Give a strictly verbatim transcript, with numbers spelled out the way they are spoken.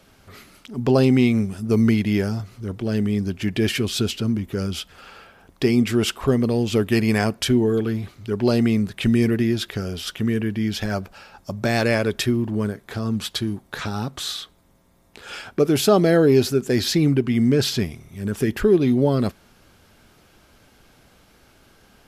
blaming the media. They're blaming the judicial system because dangerous criminals are getting out too early. They're blaming the communities because communities have a bad attitude when it comes to cops. But there's some areas that they seem to be missing. And if they truly want to